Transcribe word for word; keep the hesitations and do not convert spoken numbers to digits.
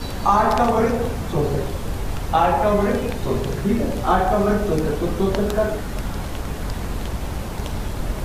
आठ का वर्ग चौसठ, आठ का वर्ग चौसठ, ठीक है, आठ का वर्ग चौसठ, तो चौसठ का